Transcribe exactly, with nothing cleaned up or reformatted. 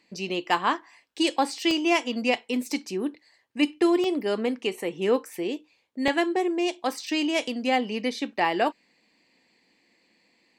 जी ने कहा कि Australia India institute Victorian government के सहयोग से नवंबर में ऑस्ट्रेलिया इंडिया लीडरशिप डायलॉग